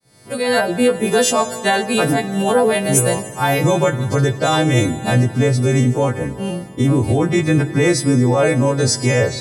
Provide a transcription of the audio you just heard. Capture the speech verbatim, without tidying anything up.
Together, that'll be a bigger shock. There'll be, in fact, more awareness you know, then. I know, but for the timing and the place very important. Mm. If you hold it in the place where you are, not the scarce.